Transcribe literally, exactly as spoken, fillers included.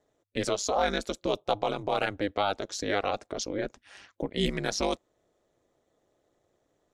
isossa aineistossa tuottaa paljon parempia päätöksiä ja ratkaisuja. Et kun ihminen so-